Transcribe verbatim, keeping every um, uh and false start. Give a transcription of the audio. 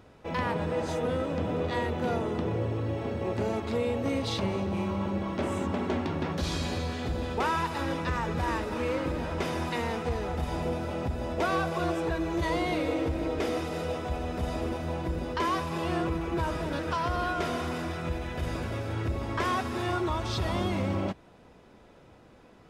Alice room and go, go clean the sheets. Why am I lying here? And uh, what was her name? I feel nothing at all. I feel no shame.